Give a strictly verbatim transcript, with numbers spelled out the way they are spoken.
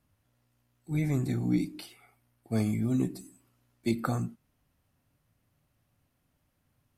Within the week, when Unity began